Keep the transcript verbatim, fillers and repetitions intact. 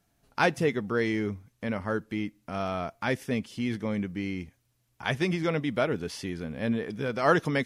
I'd take Abreu in a heartbeat. Uh, I think he's going to be. I think he's going to be better this season. And the, the article makes